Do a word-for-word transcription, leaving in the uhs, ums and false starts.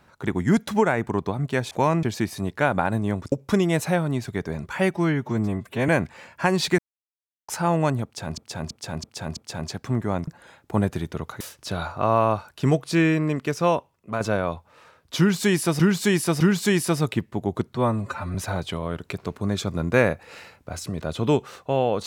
그리고 유튜브 라이브로도 함께 하실 수 있으니까 많은 이용 부탁드립니다. 오프닝에 사연이 소개된 팔구일구님께는 한식의 사홍원 협찬 찬, 찬, 찬, 찬 제품 교환 보내드리도록 하겠습니다. 자, 어, 김옥진님께서 맞아요. 줄 수 있어서 줄 수 있어서 줄 수 있어서 기쁘고 그 또한 감사하죠. 이렇게 또 보내셨는데 맞습니다. 저도 어.